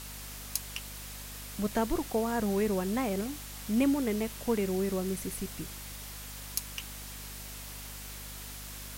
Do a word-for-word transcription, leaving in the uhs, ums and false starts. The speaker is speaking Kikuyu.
Mũtambũrũko wa rũĩ rwa Nile nĩ mũnene kũrĩ rũĩ rwa Mississippi.